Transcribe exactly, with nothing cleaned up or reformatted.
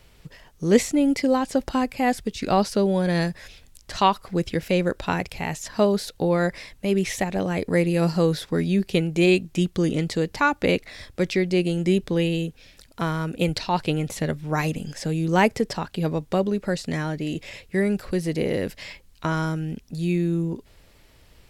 listening to lots of podcasts, but you also want to talk with your favorite podcast hosts or maybe satellite radio hosts where you can dig deeply into a topic, but you're digging deeply um, in talking instead of writing. So you like to talk, you have a bubbly personality, you're inquisitive, um, you